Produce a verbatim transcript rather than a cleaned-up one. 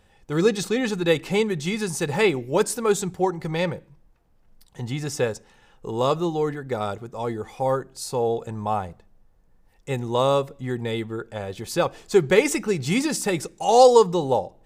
The religious leaders of the day came to Jesus and said, hey, what's the most important commandment? And Jesus says, love the Lord your God with all your heart, soul, and mind, and love your neighbor as yourself. So basically, Jesus takes all of the law.